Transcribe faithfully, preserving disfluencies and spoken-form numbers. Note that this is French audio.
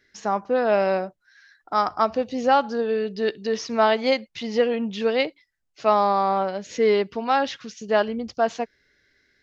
C'est un peu, euh, un, un peu bizarre de, de, de se marier puis dire une durée. Enfin, c'est, pour moi, je considère limite pas ça